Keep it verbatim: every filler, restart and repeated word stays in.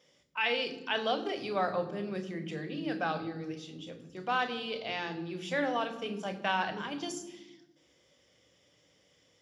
I I love that you are open with your journey about your relationship with your body, and you've shared a lot of things like that, and I just